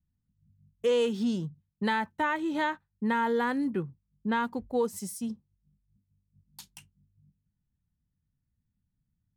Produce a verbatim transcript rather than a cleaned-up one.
Ehi na-ata ahịhịa n'ala ndụ n'akụkụ osisi.